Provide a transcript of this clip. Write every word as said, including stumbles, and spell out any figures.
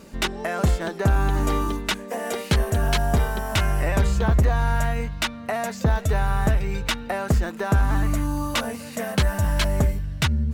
El Shaddai, El Shaddai, El Shaddai, El Shaddai, El Shaddai.